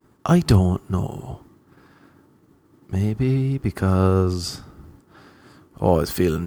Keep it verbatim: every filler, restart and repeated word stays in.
I don't know. Maybe because... Oh, I was feeling